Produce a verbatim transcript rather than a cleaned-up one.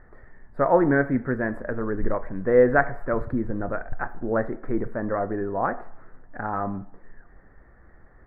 So Ollie Murphy presents as a really good option there. Zach Kostelski is another athletic key defender I really like. Um,